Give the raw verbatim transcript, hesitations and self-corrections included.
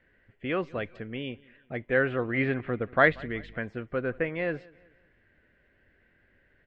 feels like to me. Like there's a reason for the price to be expensive, but the thing is,